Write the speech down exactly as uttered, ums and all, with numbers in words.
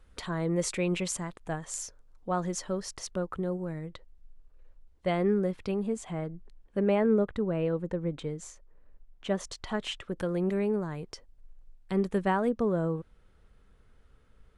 Time the stranger sat thus, while his host spoke no word. Then, lifting his head, the man looked away over the ridges, just touched with the lingering light, and the valley below